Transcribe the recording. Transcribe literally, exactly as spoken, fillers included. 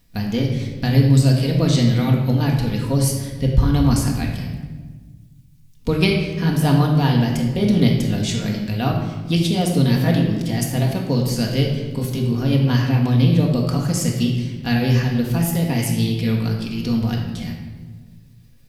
بنده برای مذاکره با ژنرال عمر تورخوس به پاناما سفر کرد. بورگه همزمان و البته بدون اطلاع شورای انقلاب یکی از دو نفری بود که از طرف قطب‌زاده گفتگوهای محرمانه‌ای را با کاخ سفید برای حل و فصل قضیه گروگانگیری دنبال می‌کرد.